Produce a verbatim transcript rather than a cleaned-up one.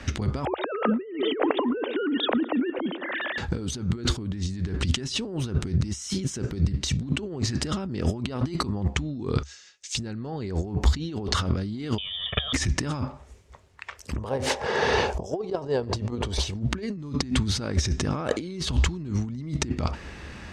Je pourrais pas... Euh, ça peut être des idées d'application, ça peut être des sites, ça peut être des petits boutons, et cetera. Mais regardez comment tout, euh, finalement, est repris, retravaillé, et cetera. Bref, regardez un petit peu tout ce qui vous plaît, notez tout ça, et cetera. Et surtout, ne vous limitez pas.